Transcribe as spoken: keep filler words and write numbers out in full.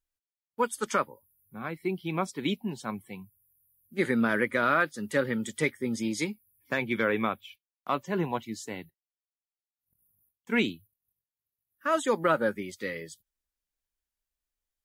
What's the trouble? I think he must have eaten something. Give him my regards and tell him to take things easy. Thank you very much. I'll tell him what you said. Three. How's your brother these days?